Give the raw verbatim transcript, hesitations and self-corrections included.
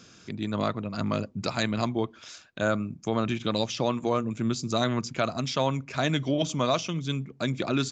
in Dänemark und dann einmal daheim in Hamburg, ähm, wo wir natürlich darauf schauen wollen. Und wir müssen sagen, wenn wir uns die Karte anschauen, keine großen Überraschungen, sind irgendwie alles